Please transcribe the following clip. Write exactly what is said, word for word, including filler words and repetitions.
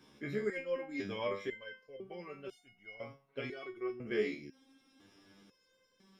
Beth yw un o'r wyddor lle mae pobl yn astudio daeargrynfeydd?